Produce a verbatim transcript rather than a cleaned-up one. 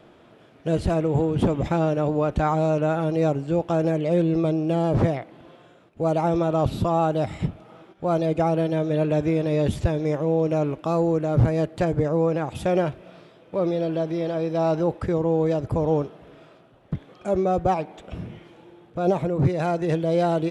نسأله سبحانه وتعالى أن يرزقنا العلم النافع والعمل الصالح، وأن يجعلنا من الذين يستمعون القول فيتبعون أحسنه، ومن الذين إذا ذكروا يذكرون. أما بعد، فنحن في هذه الليالي